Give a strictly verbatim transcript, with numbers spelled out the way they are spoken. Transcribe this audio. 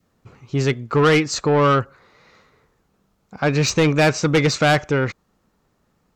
He's a great scorer. I just think that's the biggest factor.